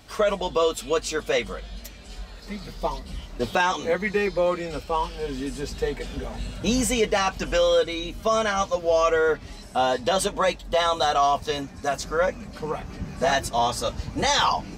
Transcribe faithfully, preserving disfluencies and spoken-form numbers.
Incredible boats, what's your favorite? I think the Fountain. The Fountain. Everyday boating, the Fountain is you just take it and go. Easy adaptability, fun out in the water, uh, doesn't break down that often. That's correct? Correct. That's awesome. Now,